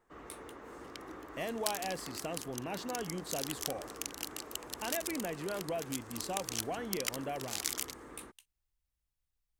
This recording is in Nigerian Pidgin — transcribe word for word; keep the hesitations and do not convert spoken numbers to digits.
N Y S C stands for National Youth Service Corps, and every Nigerian graduate deserves one year under R A M.